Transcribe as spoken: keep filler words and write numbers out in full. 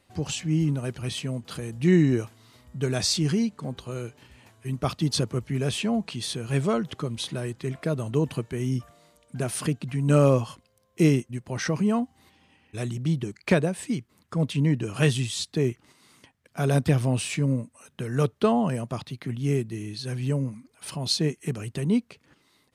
poursuit une répression très dure de la Syrie contre une partie de sa population qui se révolte, comme cela a été le cas dans d'autres pays d'Afrique du Nord et du Proche-Orient. La Libye de Kadhafi continue de résister à l'intervention de l'OTAN et en particulier des avions français et britanniques.